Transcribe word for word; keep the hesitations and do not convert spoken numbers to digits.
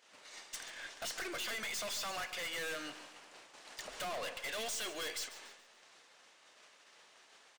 That's pretty much how you make yourself sound like a um, Dalek. It also works